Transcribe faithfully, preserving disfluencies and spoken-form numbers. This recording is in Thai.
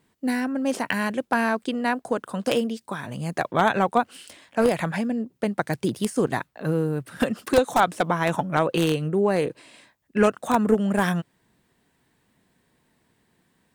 น้ำมันไม่สะอาดหรือเปล่ากินน้ำขวดของตัวเองดีกว่าอะไรเงี้ยแต่ว่าเราก็เราอยากทำให้มันเป็นปกติที่สุดอะเออเพื่อเพื่อความสบายของเราเองด้วยลดความรุงรัง